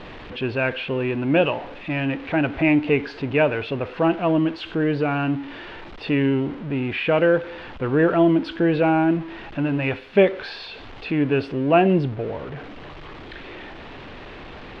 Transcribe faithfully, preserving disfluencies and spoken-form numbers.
which is actually in the middle, and it kind of pancakes together. So the front element screws on to the shutter, the rear element screws on, and then they affix to this lens board.